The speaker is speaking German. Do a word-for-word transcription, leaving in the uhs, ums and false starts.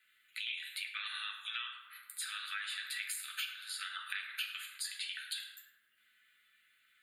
Klienti Bahá'u'lláh zahlreiche Textabschnitte seiner Eigenschriften zitiert.